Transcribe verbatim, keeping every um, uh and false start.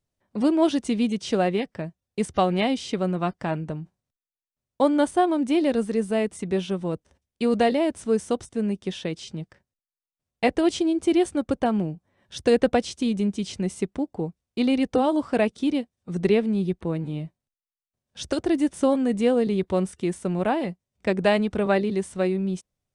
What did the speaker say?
Вы можете видеть человека, исполняющего навакандам. Он на самом деле разрезает себе живот и удаляет свой собственный кишечник. Это очень интересно потому, что это почти идентично сиппуку или ритуалу харакири в Древней Японии. Что традиционно делали японские самураи, когда они провалили свою миссию?